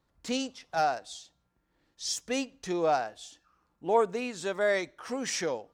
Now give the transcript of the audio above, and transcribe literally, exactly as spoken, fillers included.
Teach us. Speak to us. Lord, these are very crucial